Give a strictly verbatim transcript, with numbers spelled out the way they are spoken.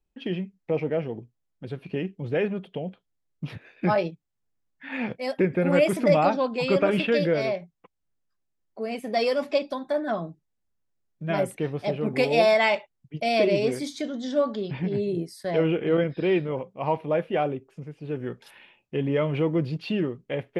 vertigem pra jogar jogo. Mas eu fiquei uns dez minutos tonto, Olha, eu, tentando com me esse daí que eu acostumar com o que joguei, eu eu não tava fiquei. enxergando. É, com esse daí eu não fiquei tonta, não. Não, é Mas porque você é porque jogou era, Beat era esse Saber. estilo de joguinho. Isso, Eu, é. eu entrei no Half-Life Alyx, não sei se você já viu. Ele é um jogo de tiro,